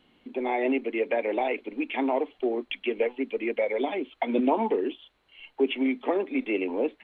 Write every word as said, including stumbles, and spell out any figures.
deny anybody a better life, but we cannot afford to give everybody a better life. And the numbers, which we're currently dealing with,